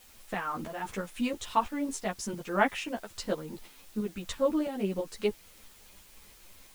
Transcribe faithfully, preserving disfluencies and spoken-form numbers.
found that after a few tottering steps in the direction of Tilling, he would be totally unable to get